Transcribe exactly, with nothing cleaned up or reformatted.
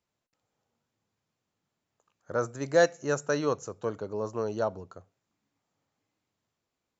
раздвигать и остается только глазное яблоко